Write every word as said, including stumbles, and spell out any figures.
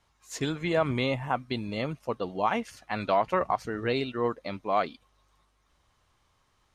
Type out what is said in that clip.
Sylvia may have been named for the wife and daughter of a railroad employee.